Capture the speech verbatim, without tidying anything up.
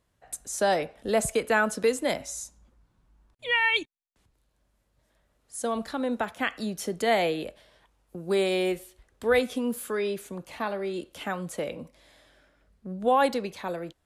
So let's get down to business. Yay! So I'm coming back at you today with breaking free from calorie counting. Why do we calorie